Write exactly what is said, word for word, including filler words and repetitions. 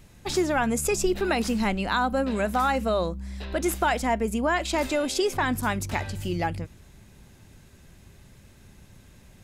She's around the city promoting her new album, Revival. But despite her busy work schedule, she's found time to catch a few London